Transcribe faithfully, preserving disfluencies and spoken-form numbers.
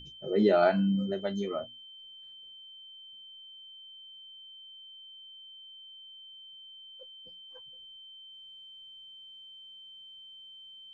Rồi bây giờ anh lên bao nhiêu rồi?